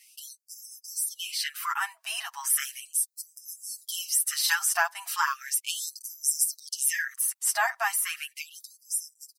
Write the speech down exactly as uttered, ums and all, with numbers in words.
Destination for unbeatable savings. Gifts to show-stopping flowers and irresistible desserts. Start by saving thirty percent.